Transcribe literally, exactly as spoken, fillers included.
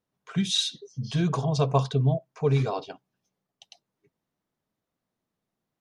plus deux grands appartements pour les gardiens.